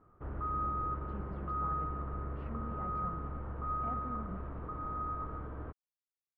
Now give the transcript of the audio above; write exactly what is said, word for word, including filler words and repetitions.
Jesus responded, "Truly I tell you, everyone